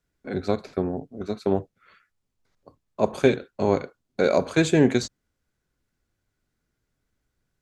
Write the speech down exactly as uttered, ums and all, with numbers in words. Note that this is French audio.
Exactement, exactement. Après, ouais. Et après, j'ai une question.